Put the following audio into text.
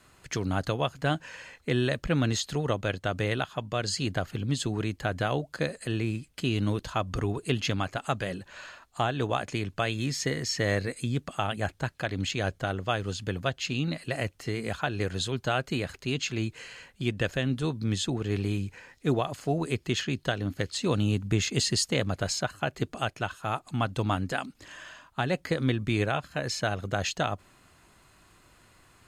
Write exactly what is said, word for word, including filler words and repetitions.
F'ġurnata waħda, il-Prim Ministru Robert Abela ħabbar żieda fil-miżuri ta' dawk li kienu tħabbru il-ġimgħa ta' qabel. Qal li waqt li l-pajjiż ser jibqa' jattakka l-imxija tal-virus bil-vaċċin li qed iħalli r-riżultati jeħtieġ li jiddefendu b'miżuri li iwaqfu it-tixrid tal-infezzjonijiet biex is-sistema tas-saħħa tibqa' tlaħħaq mad-domanda. Għalhekk mill-bieraħ sal-ħdax ta'